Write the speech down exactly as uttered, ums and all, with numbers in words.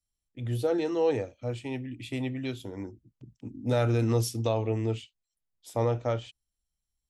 E, güzel yanı o ya. Her şeyini bil- şeyini biliyorsun. Yani nerede nasıl davranılır sana karşı.